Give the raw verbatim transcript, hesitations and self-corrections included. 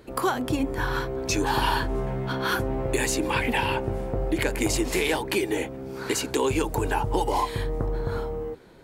看见啊！秋霞，也是卖啦，你家己身体要紧的，也是多休困啦，好无？